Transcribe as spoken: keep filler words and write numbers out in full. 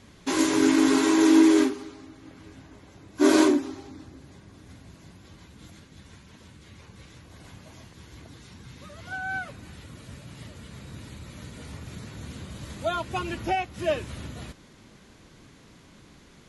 Welcome to Texas!